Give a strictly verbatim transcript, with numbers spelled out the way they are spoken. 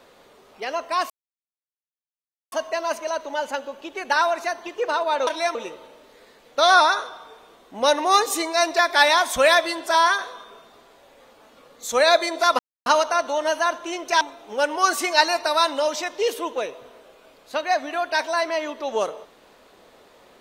यानं का सत्यानाश केला तुम्हाला सांगतो. किती दहा वर्षात किती भाव वाढवले. तर मनमोहन सिंगांच्या काळात सोयाबीनचा सोयाबीनचा भाव होता दोन हजार तीनच्या. मनमोहन सिंग आले तेव्हा नऊशे तीस रुपये. सगळे व्हिडिओ टाकलाय मी युट्यूबवर.